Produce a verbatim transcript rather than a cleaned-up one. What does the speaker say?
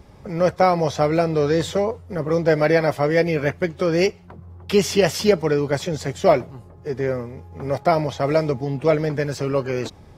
No estábamos hablando de eso. Una pregunta de Mariana Fabiani respecto de qué se hacía por educación sexual. No estábamos hablando puntualmente en ese bloque de eso.